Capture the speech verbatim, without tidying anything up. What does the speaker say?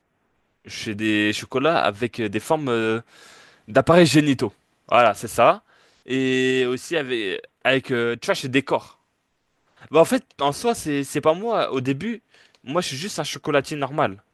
Je fais des chocolats avec euh, des formes euh, d'appareils génitaux. Voilà, c'est ça. Et aussi avec, avec euh, tu vois, je décore. Bah, en fait, en soi, c'est c'est pas moi. Au début, moi, je suis juste un chocolatier normal.